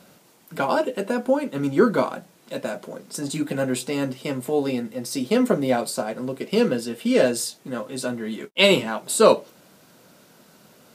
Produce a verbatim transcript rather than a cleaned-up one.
God at that point? I mean, you're God at that point, since you can understand him fully and, and see him from the outside and look at him as if he has, you know, is under you. Anyhow, so